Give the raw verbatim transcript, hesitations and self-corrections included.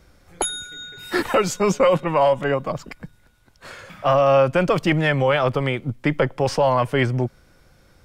Už som sa odrbal pri otázke. Uh, tento vtip nie je môj, ale to mi typek poslal na Facebook.